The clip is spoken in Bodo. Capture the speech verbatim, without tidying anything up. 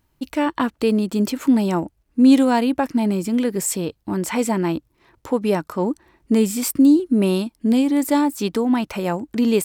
इका आप्टेनि दिन्थिफुंनायाव मिरुआरि बाख्नायनायजों लोगोसे अनसायजानाय, फबियाखौ नैजिस्नि मे नैरोजा जिद' मायथाइयाव रिलिज